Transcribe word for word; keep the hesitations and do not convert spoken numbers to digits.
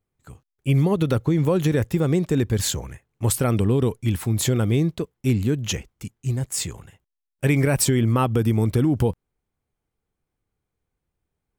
in modo da coinvolgere attivamente le persone, mostrando loro il funzionamento e gli oggetti in azione. Ringrazio il M A B di Montelupo